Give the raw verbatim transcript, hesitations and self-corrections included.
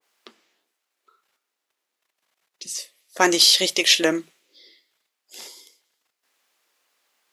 Das fand ich richtig schlimm.